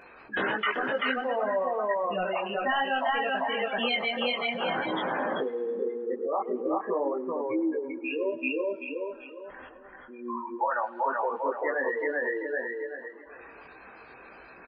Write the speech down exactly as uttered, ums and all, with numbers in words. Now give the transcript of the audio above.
¿Durante cuánto tiempo lo realizaron? ¿Qué lo tiene? ¿Tiene? ¿Tiene? El trabajo, el trabajo, el trabajo, bueno, bueno, por cuestiones de